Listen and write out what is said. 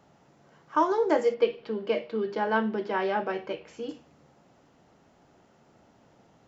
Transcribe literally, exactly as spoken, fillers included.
How long does it take to get to Jalan Berjaya by taxi?